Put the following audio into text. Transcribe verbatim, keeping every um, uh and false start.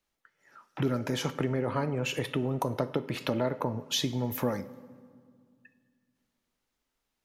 Durante esos primeros años estuvo en contacto epistolar con Sigmund Freud.